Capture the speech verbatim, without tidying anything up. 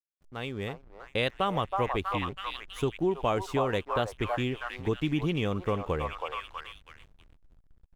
স্নায়ুৱে এটা মাত্ৰ পেশী, চকুৰ পাৰ্শ্বীয় ৰেক্টাছ পেশীৰ গতিবিধি নিয়ন্ত্ৰণ কৰে।